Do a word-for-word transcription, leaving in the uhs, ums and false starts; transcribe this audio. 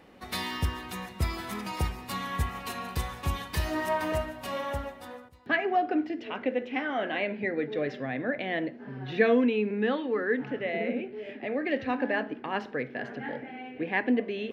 Hi, welcome to Talk of the Town. I am here with Joyce Reimer and Joni Millward today, and we're going to talk about the Osprey Festival. We happen to be